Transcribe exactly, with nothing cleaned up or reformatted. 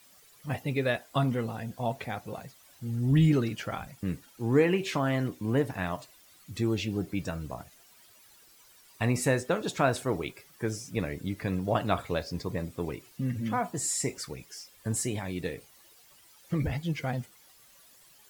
I think of that underline, all capitalized. Really try. Hmm. Really try and live out, do as you would be done by. And he says, don't just try this for a week, because, you know, you can white knuckle it until the end of the week. Mm-hmm. Try it for six weeks and see how you do. Imagine trying